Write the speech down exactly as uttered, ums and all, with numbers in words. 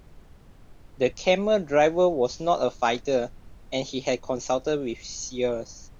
The camel driver was not a fighter, and he had consulted with Sears.